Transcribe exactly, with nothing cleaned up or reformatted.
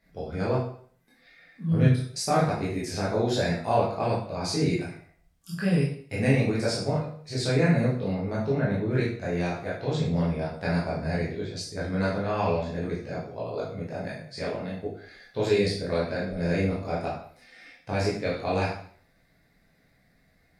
pohjalla. Mm. No nyt startupit itse asiassa aika usein al- aloittaa siitä. Okei. Okay. Niin itse asiassa, siis se on jännä juttu, mutta mä tunnen niin yrittäjiä ja tosi monia tänä päivänä erityisesti. Ja mennään tuonne aallon sinne yrittäjäpuolelle, mitä ne siellä on niin kuin tosi inspiroituneita ja innokkaita. Tai sitten, jotka on lähtenyt